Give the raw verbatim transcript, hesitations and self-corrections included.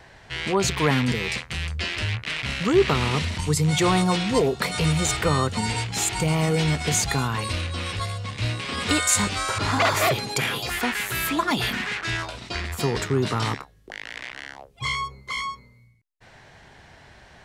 was grounded. Rhubarb was enjoying a walk in his garden, staring at the sky. It's a perfect day for flying, thought Rhubarb.